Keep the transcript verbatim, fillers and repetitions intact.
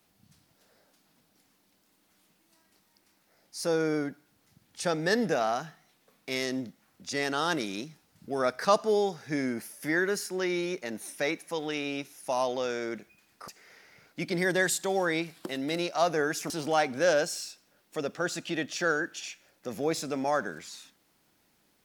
So Chaminda and Janani were a couple who fearlessly and faithfully followed Christ. You can hear their story and many others from places like this for the persecuted church, the voice of the martyrs.